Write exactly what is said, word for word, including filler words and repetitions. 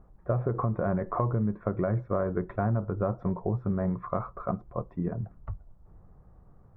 Dafür konnte eine Kogge mit vergleichsweise kleiner Besatzung große Mengen Fracht transportieren.